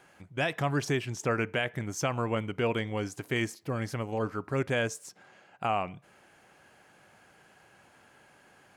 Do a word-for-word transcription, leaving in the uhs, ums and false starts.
That conversation started back in the summer when the building was defaced during some of the larger protests. Um,